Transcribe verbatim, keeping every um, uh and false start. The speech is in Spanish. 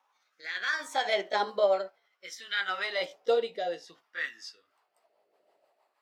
La danza del tambor es una novela histórica de suspenso.